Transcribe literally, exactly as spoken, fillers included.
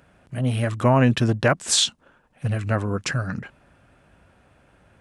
Many have gone into the depths and have never returned.